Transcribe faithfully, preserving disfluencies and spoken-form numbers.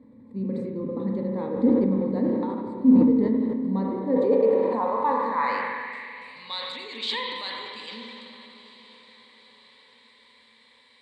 වීමට සිදු වුණු මහ ජනතාවට එම මුදල් ආපසු දීමට මධ්‍ය රජයේ එකඟතාව පළ කරයි. මන්ත්‍රී රිෂාඩ්